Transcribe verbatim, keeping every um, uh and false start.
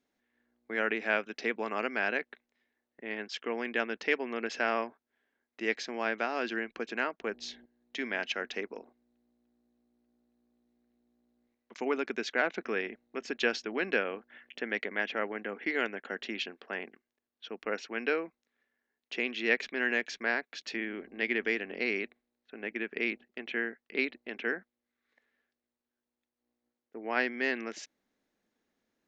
We already have the table on automatic, and scrolling down the table, notice how the X and Y values or inputs and outputs do match our table. Before we look at this graphically, let's adjust the window to make it match our window here on the Cartesian plane. So we'll press Window, change the X min and X max to negative eight and eight. So negative eight, enter, eight, enter. The Y min, let's